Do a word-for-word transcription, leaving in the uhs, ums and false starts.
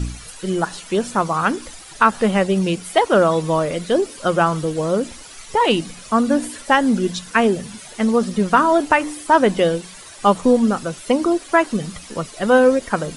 Illustrious savant, after having made several voyages around the world, died on the Sandwich Islands and was devoured by savages, of whom not a single fragment was ever recovered.